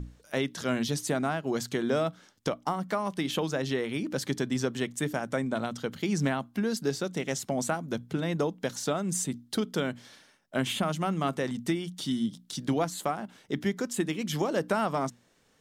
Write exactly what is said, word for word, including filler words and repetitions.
être un gestionnaire où est-ce que là, tu as encore tes choses à gérer parce que tu as des objectifs à atteindre dans l'entreprise, mais en plus de ça, tu es responsable de plein d'autres personnes. C'est tout un, un changement de mentalité qui, qui doit se faire. Et puis écoute, Cédric, je vois le temps avancer.